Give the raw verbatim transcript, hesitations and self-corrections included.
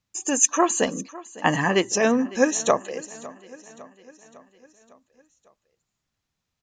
Monsters Crossing and had its own post office.